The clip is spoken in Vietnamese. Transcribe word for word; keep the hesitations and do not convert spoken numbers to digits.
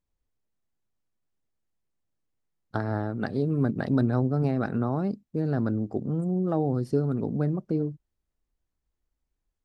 À, nãy mình nãy mình không có nghe bạn nói, chứ là mình cũng lâu hồi xưa mình cũng quên mất tiêu.